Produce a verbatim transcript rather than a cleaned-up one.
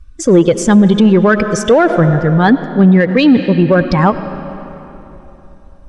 Easily get someone to do your work at the store for another month when your agreement will be worked out.